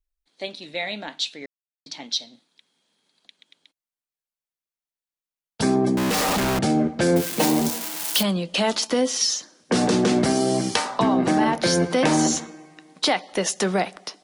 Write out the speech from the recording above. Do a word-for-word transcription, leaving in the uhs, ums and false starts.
Thank you very much for your attention. Can you catch this? Or match this? Check this direct.